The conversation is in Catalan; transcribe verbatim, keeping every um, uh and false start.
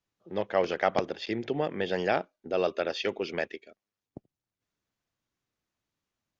No causa cap altre símptoma més enllà de l'alteració cosmètica.